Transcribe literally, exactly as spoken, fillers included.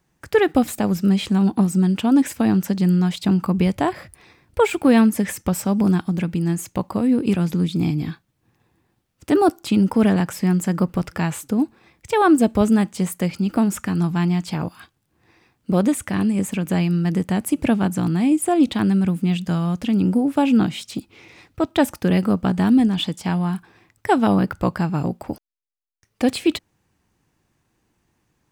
który powstał z myślą o zmęczonych swoją codziennością kobietach, poszukujących sposobu na odrobinę spokoju i rozluźnienia. W tym odcinku relaksującego podcastu chciałam zapoznać Cię z techniką skanowania ciała. Body scan jest rodzajem medytacji prowadzonej, zaliczanym również do treningu uważności, podczas którego badamy nasze ciała kawałek po kawałku. To ćwiczenie